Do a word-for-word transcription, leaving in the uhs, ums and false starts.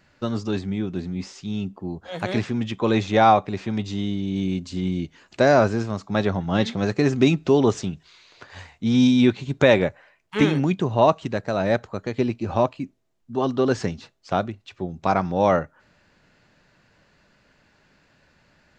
anos dois mil, dois mil e cinco, aquele Uhum. filme de colegial, aquele filme de, de até às vezes umas comédia romântica, mas aqueles bem tolo assim. E o que que pega? Tem Hum. muito rock daquela época, que é aquele rock do adolescente, sabe? Tipo um Paramore,